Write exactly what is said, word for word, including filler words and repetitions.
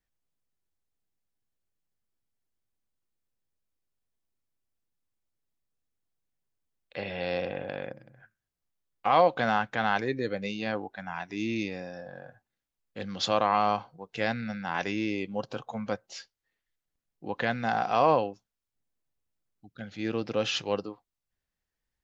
اه آه، كان كان عليه اليابانية، وكان عليه آه، المصارعة، وكان عليه مورتال كومبات، وكان اه وكان فيه رود رش برضو.